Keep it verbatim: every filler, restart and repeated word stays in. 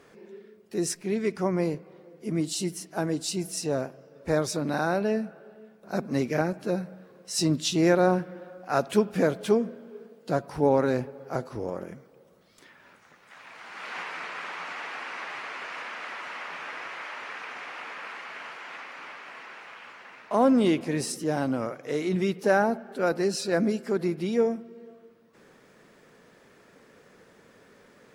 Descrive come amicizia personale, abnegata, sincera, a tu per tu, da cuore a cuore. Ogni cristiano è invitato ad essere amico di Dio